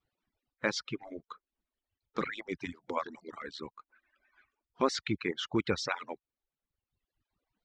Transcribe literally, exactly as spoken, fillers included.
eszkimók, primitív barlangrajzok, haszkik és kutyaszánok,